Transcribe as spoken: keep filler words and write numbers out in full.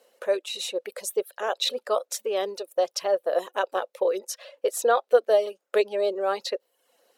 approaches you because they've actually got to the end of their tether at that point. It's not that they bring you in right at